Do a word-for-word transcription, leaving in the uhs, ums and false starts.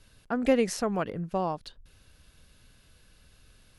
I'm getting somewhat involved.